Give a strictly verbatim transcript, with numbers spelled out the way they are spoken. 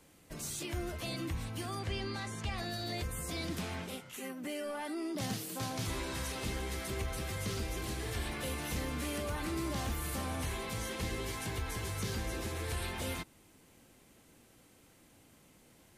Shooting, you'll be my skeleton. It could be wonderful. It could be wonderful. It